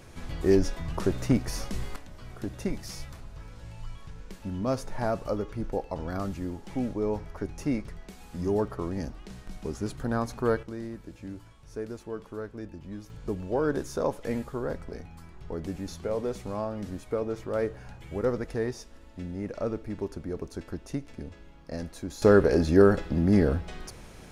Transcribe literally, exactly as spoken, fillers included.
is critiques. Critiques. You must have other people around you who will critique your Korean. Was this pronounced correctly? Did you say this word correctly? Did you use the word itself incorrectly? Or did you spell this wrong? Did you spell this right? Whatever the case, you need other people to be able to critique you and to serve as your mirror